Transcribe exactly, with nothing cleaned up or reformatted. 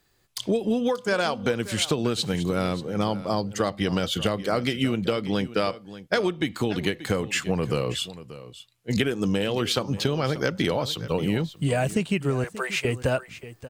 We'll, we'll work that out, Ben, if you're still listening, uh, and I'll I'll drop you a message. I'll I'll get you and Doug linked up. That would be cool to get Coach one of those, and get it in the mail or something to him. I think that'd be awesome, don't you? Yeah, I think he'd really appreciate that.